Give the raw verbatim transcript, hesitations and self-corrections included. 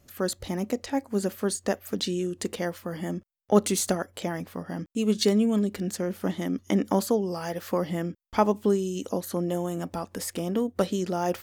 first panic attack was a first step for Ji-woo to care for him, or to start caring for him. He was genuinely concerned for him and also lied for him, probably also knowing about the scandal, but he lied